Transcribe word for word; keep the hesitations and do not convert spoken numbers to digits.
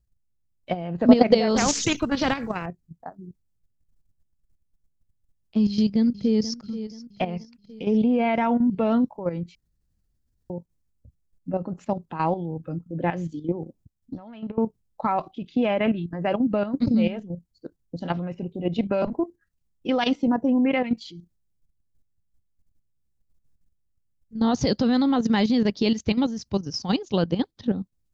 É, você Meu consegue ver até o Deus, pico do Jaraguá, assim, sabe? é gigantesco. É, ele era um banco antes, Banco de São Paulo, Banco do Brasil, não lembro qual que, que era ali, mas era um banco Uhum. mesmo, funcionava uma estrutura de banco, e lá em cima tem um mirante. Nossa, eu tô vendo umas imagens aqui, eles têm umas exposições lá dentro?